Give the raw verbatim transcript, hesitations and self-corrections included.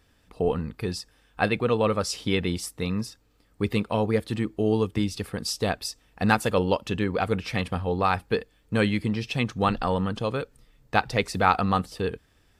important, because I think when a lot of us hear these things, we think, oh, we have to do all of these different steps. And that's like a lot to do. I've got to change my whole life. But no, you can just change one element of it. That takes about a month to